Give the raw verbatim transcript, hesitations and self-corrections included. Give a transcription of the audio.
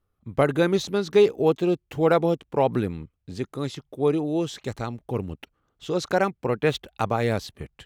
بڈگٲمِس منٛز گٔے اوترٕ تھوڑا بہت پرابلِم زِ کٲنٛسہِ کورِ اوس کیٚتھام کوٚرمُت سۄ ٲس کران پروٹیٚسٹ اَبایَہس پٮ۪ٹھ